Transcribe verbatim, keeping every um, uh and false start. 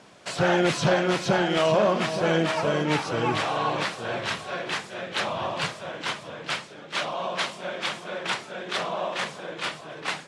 Sing, sing, sing, oh, sing, sing, sing.